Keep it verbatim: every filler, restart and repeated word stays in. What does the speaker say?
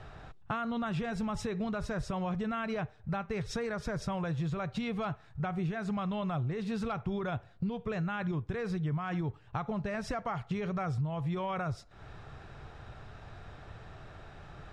A nonagésima segunda sessão ordinária da terceira sessão legislativa da vigésima nona legislatura, no plenário treze de maio, acontece a partir das nove horas.